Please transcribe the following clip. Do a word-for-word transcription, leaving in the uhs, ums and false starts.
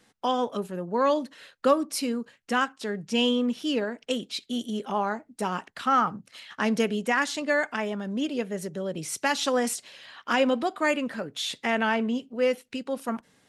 all over the world. Go to Doctor Dain Heer, H E E R dot com. I'm Debbie Dachinger. I am a media visibility specialist. I am a book writing coach, and I meet with people from